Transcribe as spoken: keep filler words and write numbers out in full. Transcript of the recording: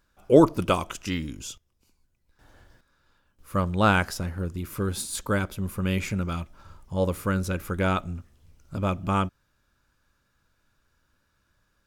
Orthodox Jews. From Lax, I heard the first scraps of information about all the friends I'd forgotten, about Bob